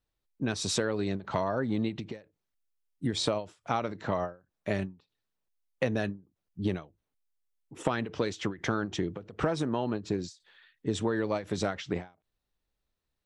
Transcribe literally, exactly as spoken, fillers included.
necessarily in the car. You need to get yourself out of the car and, and then, you know, find a place to return to. But the present moment is, is where your life is actually happening.